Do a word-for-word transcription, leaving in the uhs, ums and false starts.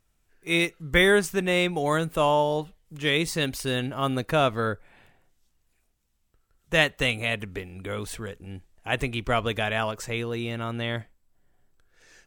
It bears the name Orenthal J. Simpson on the cover. That thing had to have been ghostwritten. I think he probably got Alex Haley in on there.